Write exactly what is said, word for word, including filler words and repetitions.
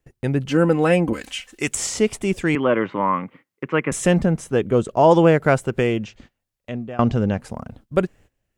in the German language. It's sixty-three letters long. It's like a sentence that goes all the way across the page and down to the next line. But